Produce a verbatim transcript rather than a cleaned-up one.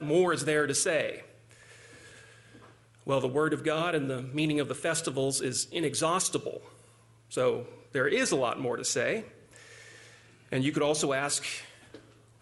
more is there to say? Well, the Word of God and the meaning of the festivals is inexhaustible. So there is a lot more to say. And you could also ask,